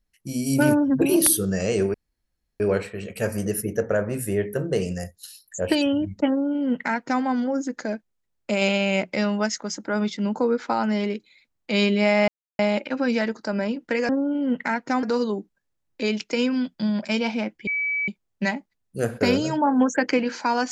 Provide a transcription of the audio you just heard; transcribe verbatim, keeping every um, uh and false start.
E, e viver por Uhum. isso, né? Eu, eu acho que a que a vida é feita para viver também, né? Eu acho Sim, que tem até uma música, é, eu acho que você provavelmente nunca ouviu falar nele. Ele é, é evangélico também, pregador, até um Lu. Ele tem um, um- ele é rap, né? Tem aham, uma música que ele fala